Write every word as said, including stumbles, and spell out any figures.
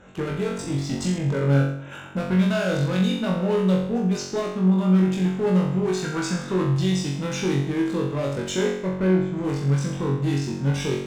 Килогерц и в сети интернет. Напоминаю, звонить нам можно по бесплатному номеру телефона восемь восемьсот десять ноль шесть девятьсот двадцать шесть, повторюсь, восемь восемьсот десять ноль шесть